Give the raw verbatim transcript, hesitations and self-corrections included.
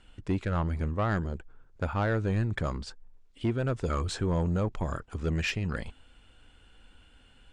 the economic environment, the higher the incomes, even of those who own no part of the machinery.